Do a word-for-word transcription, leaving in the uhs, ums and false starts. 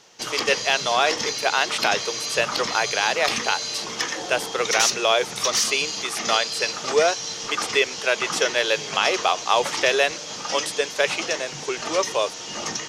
findet erneut im Veranstaltungszentrum Agraria statt. Das Programm läuft von zehn bis neunzehn Uhr mit dem traditionellen Maibaumaufstellen und den verschiedenen Kulturformen.